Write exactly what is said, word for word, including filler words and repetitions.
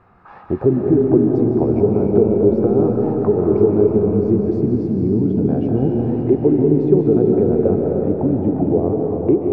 Les chroniqueuses politiques pour le journal Tom Costar, pour le journal télévisé de C B C News, le National, et pour les émissions de Radio-Canada, les coulisses du pouvoir et